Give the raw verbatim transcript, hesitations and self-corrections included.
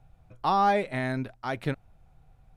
I and I can